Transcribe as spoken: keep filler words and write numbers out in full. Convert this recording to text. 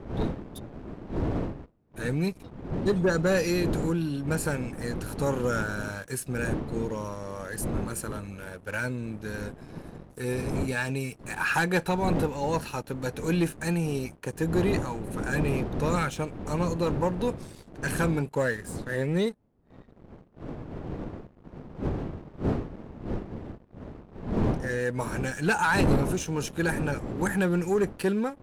فاهمني؟ تبدأ بقى ايه تقول مثلا إيه تختار آه، اسم لاعب كورة، اسم مثلا براند، آه، يعني حاجة طبعا تبقى واضحة، تبقى تقول لي في انهي كاتيجوري او في انهي بتاع عشان انا اقدر برضو اخمن كويس. فاهمني؟ آه، ما احنا لا عادي، ما فيش مشكلة، احنا واحنا بنقول الكلمة